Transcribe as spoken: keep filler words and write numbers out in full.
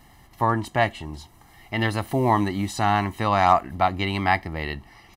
for inspections. And there's a form that you sign and fill out about getting them activated.